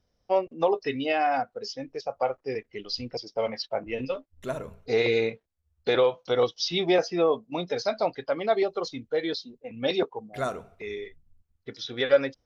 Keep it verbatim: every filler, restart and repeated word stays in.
no, no lo tenía presente esa parte de que los incas estaban expandiendo. Claro. Eh, pero, pero sí hubiera sido muy interesante, aunque también había otros imperios en medio como claro. eh, que pues hubieran hecho